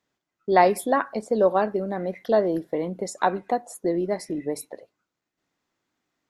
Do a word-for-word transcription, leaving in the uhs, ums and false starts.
La isla es el hogar de una mezcla de diferentes hábitats de vida silvestre.